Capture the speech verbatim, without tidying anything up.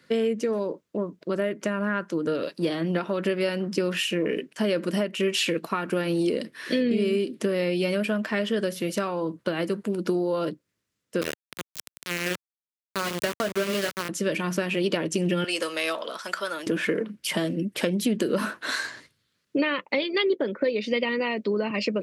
因为就我我在加拿大读的研，然后这边就是他也不太支持跨专业，嗯，因为对研究生开设的学校本来就不多，对，啊，你再换专业的话，基本上算是一点竞争力都没有了，很可能就是全全聚德。那哎，那你本科也是在加拿大读的，还是本